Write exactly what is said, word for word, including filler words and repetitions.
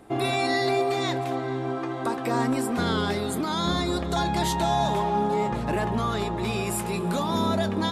Или нет, пока не знаю, знаю только, что он мне родной и близкий город.